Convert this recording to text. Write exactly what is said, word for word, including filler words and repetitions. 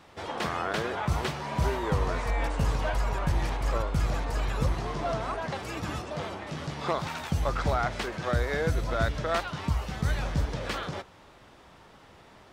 Alright, videoing. Huh, a classic right here, the backtrack.